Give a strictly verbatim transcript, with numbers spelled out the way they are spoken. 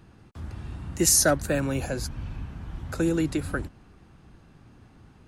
This subfamily has clearly different